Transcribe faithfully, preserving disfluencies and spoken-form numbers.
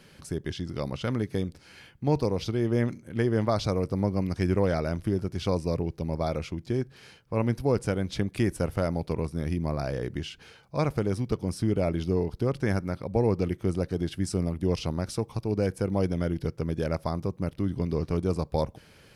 Szép és izgalmas emlékeim. Motoros révén, lévén vásároltam magamnak egy Royal Enfieldet, és azzal róttam a város útjait, valamint volt szerencsém kétszer felmotorozni a Himalájáig is. Arrafelé az utakon szürreális dolgok történhetnek, a baloldali közlekedés viszonylag gyorsan megszokható, de egyszer majdnem elütöttem egy elefántot, mert úgy gondolta, hogy az a park